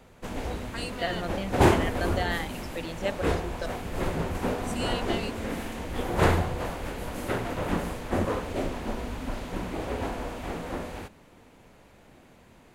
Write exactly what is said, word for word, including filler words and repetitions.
Ahí me... no tienes que tener tanta experiencia por conductor. Sí, ahí me vi.